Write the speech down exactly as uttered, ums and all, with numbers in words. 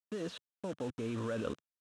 This Popo gave readily.